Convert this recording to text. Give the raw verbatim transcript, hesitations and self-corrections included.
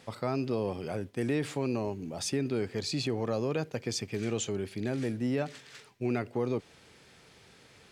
Trabajando al teléfono, haciendo ejercicios borradores hasta que se generó sobre el final del día un acuerdo.